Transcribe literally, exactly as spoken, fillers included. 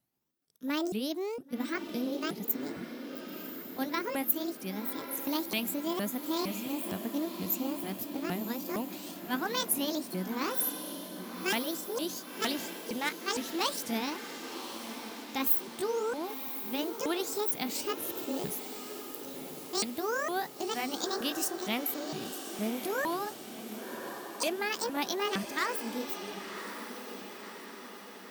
mein Leben überhaupt irgendwie weiterzuleben. Und warum erzähle ich dir das jetzt? Vielleicht denkst du dir, das ist okay, das ist doppelt genug, das hier ist Selbstbeweihräucherung. Warum erzähle ich dir das? Weil ich nicht, weil ich, weil ich möchte, dass du, wenn du dich jetzt erschöpft fühlst, wenn du über deine energetischen Grenzen gehst, wenn du immer, immer, immer nach draußen gehst,